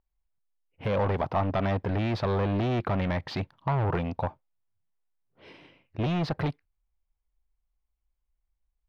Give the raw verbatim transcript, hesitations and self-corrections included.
He olivat antaneet Liisalle liikanimeksi Aurinko. Liisa klik